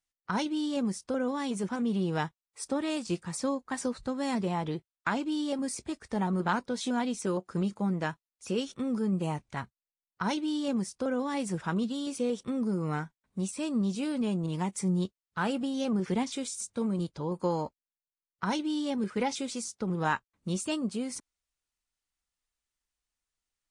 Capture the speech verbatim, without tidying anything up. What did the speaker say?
アイビーエム ストロワイズファミリーは、ストレージ仮想化ソフトウェアである アイビーエム スペクトラムバートシュアリスを組み込んだ製品群であった。アイビーエム ストロワイズファミリー製品群は、にせんにじゅうねんにがつに アイビーエム フラッシュシストムに統合。アイビーエム フラッシュシストムはにせんじゅうさん